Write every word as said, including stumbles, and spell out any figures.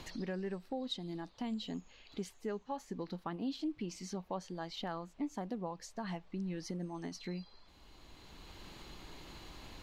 with a little fortune and attention, it is still possible to find ancient pieces of fossilized shells inside the rocks that have been used in the monastery.